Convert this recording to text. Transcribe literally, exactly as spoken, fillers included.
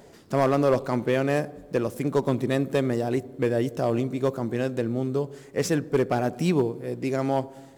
Estamos hablando de los campeones de los cinco continentes, medallistas olímpicos, campeones del mundo. Es el preparativo, eh, digamos,